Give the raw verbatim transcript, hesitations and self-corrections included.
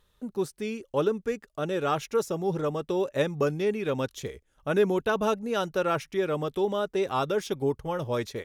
કુસ્તી ઓલિમ્પિક અને રાષ્ટ્રસમૂહ રમતો એમ બંનેની રમત છે અને મોટાભાગની આંતરરાષ્ટ્રીય રમતોમાં તે આદર્શ ગોઠવણ હોય છે.